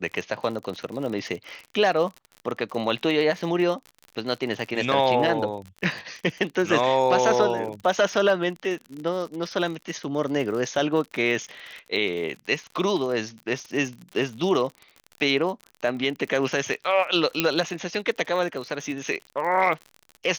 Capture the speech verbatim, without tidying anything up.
de que está jugando con su hermano, me dice, claro, porque como el tuyo ya se murió, pues no tienes a quién estar chingando. No, Entonces, pasa, sol- no. pasa solamente, no, no solamente es humor negro, es algo que es, eh, es crudo, es, es, es, es duro, pero también te causa ese, oh, lo- lo- la sensación que te acaba de causar así de ese, oh, es,